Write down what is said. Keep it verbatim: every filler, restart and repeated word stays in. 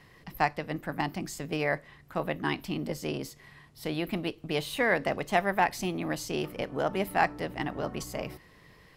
effective in preventing severe COVID nineteen disease. So you can be, be assured that whichever vaccine you receive, it will be effective and it will be safe.